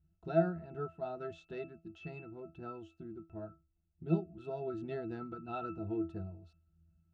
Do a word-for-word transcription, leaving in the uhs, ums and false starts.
Claire and her father stayed at the chain of hotels through the park. Milt was always near them, but not at the hotels.